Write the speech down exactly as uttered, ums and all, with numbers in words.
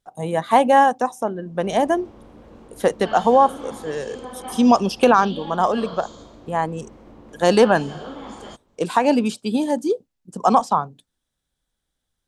هي حاجة تحصل للبني آدم فتبقى هو ف ف في م مشكلة عنده، ما أنا هاقول لِك بقى، يعني غالبًا الحاجة اللي بيشتهيها دي بتبقى ناقصة عنده.